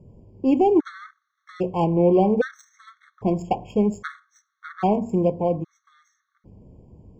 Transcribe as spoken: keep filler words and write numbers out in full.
Even there are no longer constructions on Singapore.